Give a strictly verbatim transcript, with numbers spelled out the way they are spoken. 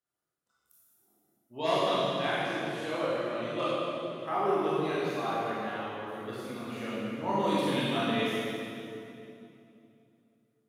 Welcome back to the show, everybody. Look, you're probably looking at us live right now, or if you're listening on the show, normally tune in Mondays.